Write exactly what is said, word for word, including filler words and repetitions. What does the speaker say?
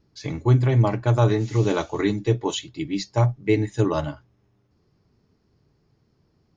Se encuentra enmarcada dentro de la corriente positivista venezolana.